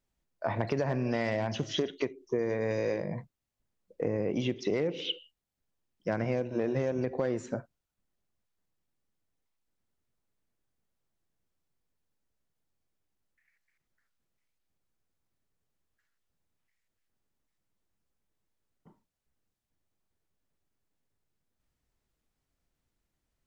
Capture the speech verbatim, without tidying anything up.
احنا كده هن... هنشوف شركة ايجيبت اير، يعني هي اللي هي اللي كويسة.